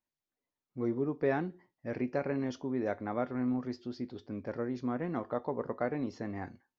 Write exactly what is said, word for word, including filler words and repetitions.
Goiburupean, herritarren eskubideak nabarmen murriztu zituzten terrorismoaren aurkako borrokaren izenean.